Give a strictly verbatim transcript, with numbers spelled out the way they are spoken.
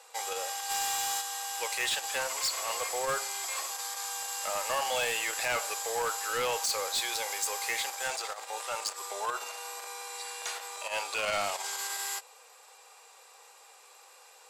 the location pins on the board. Uh, normally you'd have the board drilled, so it's using these location pins that are on both ends of the board. And um,